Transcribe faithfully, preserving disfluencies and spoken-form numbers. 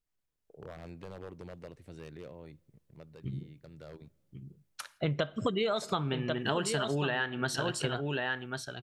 وعندنا برضو ماده لطيفه زي الاي اي. الماده دي جامده قوي. انت بتاخد ايه اصلا من انت من اول بتاخد ايه سنه اصلا اولى يعني من مثلا اول سنه كده؟ اولى يعني مثلا